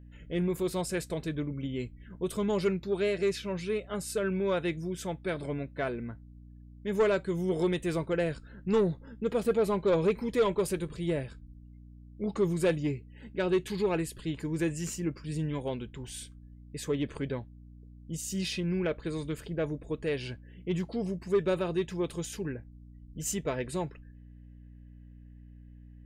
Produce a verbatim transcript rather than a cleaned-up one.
et il me faut sans cesse tenter de l'oublier. Autrement, je ne pourrais réchanger un seul mot avec vous sans perdre mon calme. Mais voilà que vous vous remettez en colère. Non, ne partez pas encore, écoutez encore cette prière. Où que vous alliez, gardez toujours à l'esprit que vous êtes ici le plus ignorant de tous, et soyez prudent. Ici, chez nous, la présence de Frida vous protège, et du coup, vous pouvez bavarder tout votre saoul. Ici, par exemple,